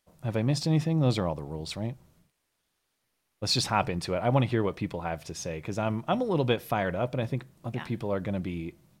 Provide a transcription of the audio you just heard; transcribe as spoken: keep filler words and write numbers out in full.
Have I missed anything? Those are all the rules, right? Let's just hop into it. I want to hear what people have to say because I'm I'm a little bit fired up, and I think other yeah. people are going to be